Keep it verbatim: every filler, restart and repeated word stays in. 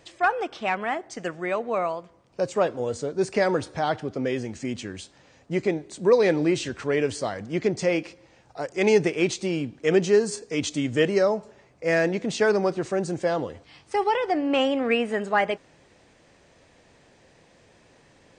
From the camera to the real world. That's right, Melissa. This camera is packed with amazing features. You can really unleash your creative side. You can take uh, any of the H D images, H D video, and you can share them with your friends and family. So what are the main reasons why the